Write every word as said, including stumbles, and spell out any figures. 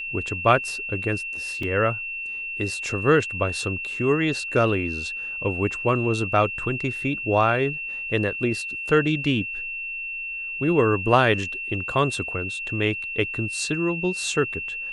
which abuts against the Sierra, is traversed by some curious gullies, of which one was about twenty feet wide and at least thirty deep. We were obliged, in consequence, to make a considerable circuit